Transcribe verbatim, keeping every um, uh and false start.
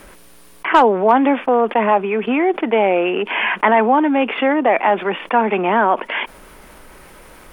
How wonderful to have you here today. And I want to make sure that as we're starting out,